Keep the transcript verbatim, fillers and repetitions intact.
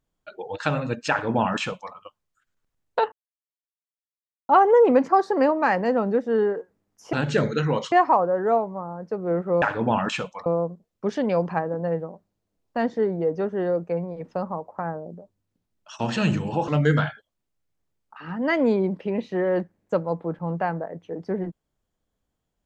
我我看到那个价格望而却步了都。啊，那你们超市没有买那种就是好像见过，但是我切好的肉吗？就比如说价格望而却步了。呃，不是牛排的那种，但是也就是给你分好块了的。好像有，后来没买。啊，那你平时怎么补充蛋白质？就是